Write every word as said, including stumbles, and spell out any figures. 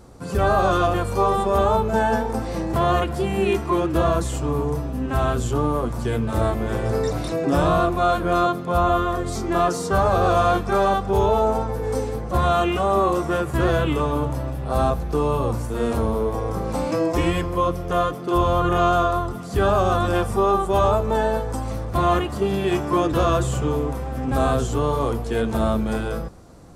Πια δε φοβάμαι, αρκεί κοντά σου να ζω και να με, να μ' αγαπάς, να σ' αγαπώ, άλλο δεν θέλω απ' το Θεό. Τίποτα τώρα πια δε φοβάμαι, αρκεί κοντά σου να ζω και να με.